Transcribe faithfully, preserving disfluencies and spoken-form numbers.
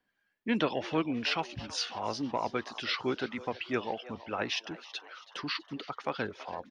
In den darauffolgenden Schaffensphasen bearbeitete Schröter die Papiere auch mit Bleistift, Tusch und Aquarellfarben.